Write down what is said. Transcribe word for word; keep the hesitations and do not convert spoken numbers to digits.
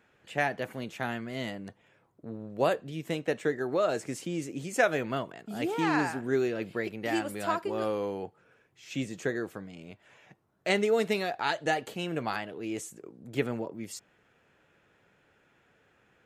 chat definitely chime in. What do you think that trigger was? Because he's he's having a moment. Like yeah. he was really like breaking down and being like, "Whoa, she's a trigger for me." And the only thing I, I, that came to mind, at least, given what we've